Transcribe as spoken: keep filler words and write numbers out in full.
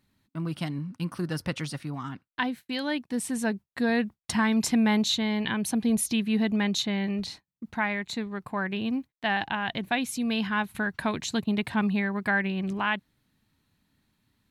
And we can include those pictures if you want. I feel like this is a good time to mention um, something, Steve, you had mentioned prior to recording, the uh, advice you may have for a coach looking to come here regarding lodging.